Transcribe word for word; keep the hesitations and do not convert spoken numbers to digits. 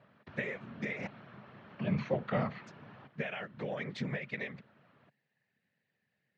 They have they enfocar that are going to make an impact.